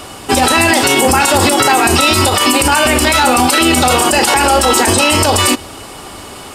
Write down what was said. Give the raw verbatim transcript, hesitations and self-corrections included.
Y hacer fumándose un tabaquito. Mi madre pega un grito, ¿dónde están los muchachitos?